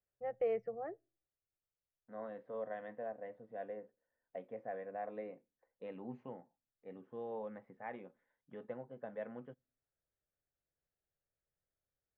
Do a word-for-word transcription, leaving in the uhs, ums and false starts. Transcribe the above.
Fíjate eso, Juan. No, eso realmente las redes sociales hay que saber darle el uso, el uso necesario. Yo tengo que cambiar muchos